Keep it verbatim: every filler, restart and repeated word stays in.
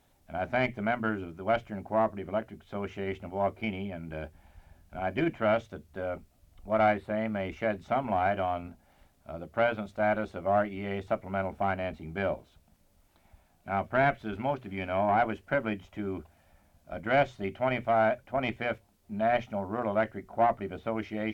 And I thank the members of the Western Cooperative Electric Association of Waukeeny, and, uh, and I do trust that uh, what I say may shed some light on uh, the present status of R E A supplemental financing bills. Now, perhaps as most of you know, I was privileged to address the twenty-fifth National Rural Electric Cooperative Association